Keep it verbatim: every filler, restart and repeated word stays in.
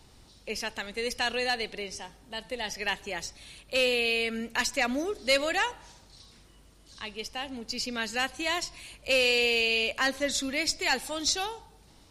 Exactamente, de esta rueda de prensa. Darte las gracias. Eh, Asteamur, Débora, aquí estás, muchísimas gracias. Eh, Alcer Sureste, Alfonso.